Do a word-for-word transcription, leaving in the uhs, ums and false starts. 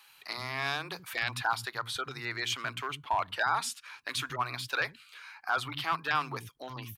and fantastic episode of the Aviation Mentors podcast. Thanks for joining us today. As we count down with only